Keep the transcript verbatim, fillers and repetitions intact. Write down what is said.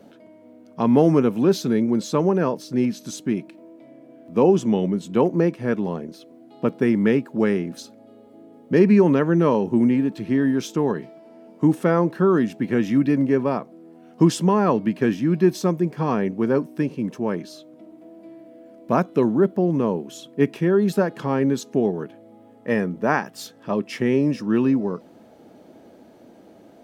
A moment of listening when someone else needs to speak. Those moments don't make headlines, but they make waves. Maybe you'll never know who needed to hear your story, who found courage because you didn't give up, who smiled because you did something kind without thinking twice. But the ripple knows. It carries that kindness forward, and that's how change really works.